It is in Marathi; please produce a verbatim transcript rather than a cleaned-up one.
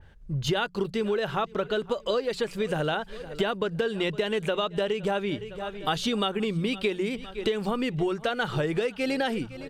ज्या कृतीमुळे हा प्रकल्प अयशस्वी झाला त्याबद्दल नेत्याने जबाबदारी घ्यावी अशी मागणी मी केली तेव्हा मी बोलताना हयगय केली नाही.